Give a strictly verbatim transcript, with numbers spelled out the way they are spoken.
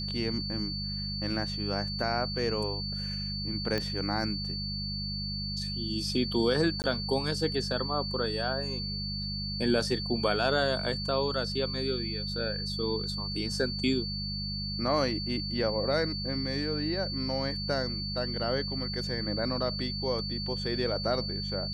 aquí en, en, en la ciudad está, pero impresionante. Sí, sí, tú ves el trancón ese que se arma por allá en, en la circunvalar a, a esta hora, así a mediodía. O sea, eso, eso no tiene sentido. No, y, y, y ahora en, en mediodía no es tan, tan grave como el que se genera en hora pico o tipo seis de la tarde. O sea,